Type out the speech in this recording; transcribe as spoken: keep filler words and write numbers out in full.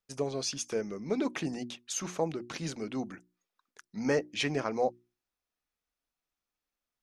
dans un système monoclinique sous forme de prisme double, mais généralement